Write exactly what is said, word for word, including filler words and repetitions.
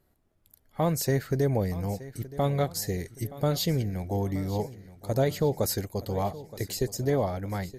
反政府デモへの一般学生、一般市民の合流を過大評価することは適切ではあるまい。